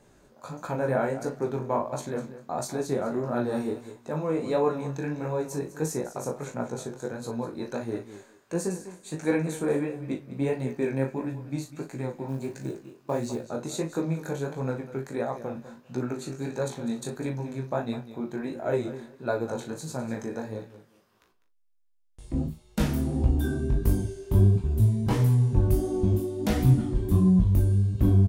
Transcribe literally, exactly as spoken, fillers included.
खाणाऱ्या अळींचा प्रादुर्भाव असल्या असल्याचे आढळून आले आहे। त्यामुळे यावर नियंत्रण मिळवायचे कसे असा प्रश्न आता शेतकऱ्यांसमोर येत आहे। तसेच शेतकऱ्यांनी सोयाबीन बि बियाणे पेरण्यापूर्वी बीज प्रक्रिया करून घेतली पाहिजे। अतिशय कमी खर्चात होणारी प्रक्रिया आपण दुर्लक्षित करीत असल्याने चक्री, भुंगी, पाने, कोळथडी अळी लागत असल्याचे सांगण्यात येत आहे।